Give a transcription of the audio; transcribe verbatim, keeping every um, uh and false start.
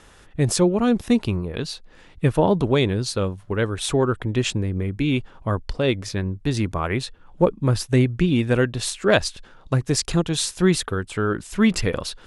And so what I'm thinking is, if all duennas, of whatever sort or condition they may be, are plagues and busybodies, what must they be that are distressed, like this Countess Three Skirts or Three Tails,